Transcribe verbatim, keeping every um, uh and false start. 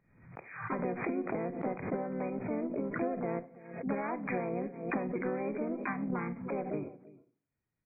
Other features that were mentioned included guardrails, configuration, and man stability.